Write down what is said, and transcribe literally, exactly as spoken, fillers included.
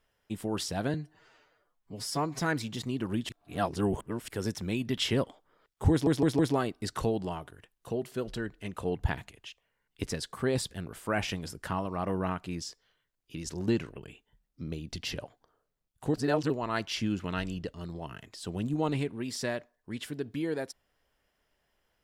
twenty-four seven? Well, sometimes you just need to reach yeah, because it's made to chill. Coors, Coors, Coors Light is cold lagered, cold filtered, and cold packaged. It's as crisp and refreshing as the Colorado Rockies. It is literally made to chill. Coors Light is the one I choose when I need to unwind. So when you want to hit reset, reach for the beer that's